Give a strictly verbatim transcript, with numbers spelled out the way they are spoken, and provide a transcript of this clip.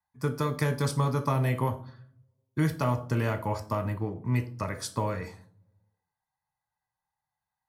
jos me otetaan niinku yhtä ottelijaa kohtaan niinku mittariksi toi